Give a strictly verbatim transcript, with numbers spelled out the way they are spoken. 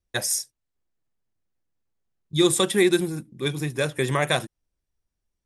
dez. E eu só tirei dois dois por cento de dez porque é de marca.